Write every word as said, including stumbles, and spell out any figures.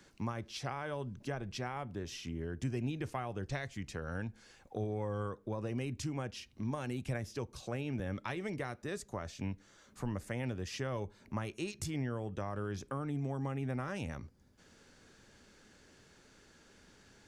my child got a job this year. Do they need to file their tax return? Or, well, they made too much money. Can I still claim them? I even got this question from a fan of the show. My eighteen-year-old daughter is earning more money than I am.